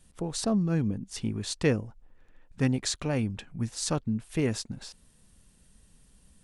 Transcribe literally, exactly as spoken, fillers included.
For some moments he was still, then exclaimed with sudden fierceness,